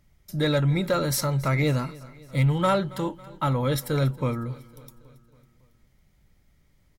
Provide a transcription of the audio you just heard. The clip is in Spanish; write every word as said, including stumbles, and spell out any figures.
de la ermita de Santa Águeda, en un alto al oeste del pueblo.